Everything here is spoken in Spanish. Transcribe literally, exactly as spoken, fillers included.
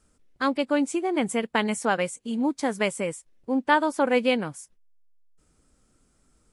aunque coinciden en ser panes suaves y muchas veces untados o rellenos.